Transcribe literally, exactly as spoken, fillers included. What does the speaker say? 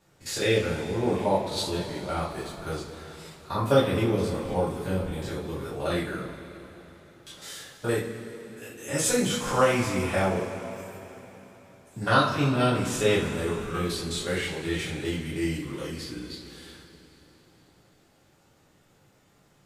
He said, and we're going to talk to Slippy about this because I'm thinking he wasn't a part of the company until a little bit later. But it, it seems crazy how nineteen ninety-seven they were producing special edition D V D releases.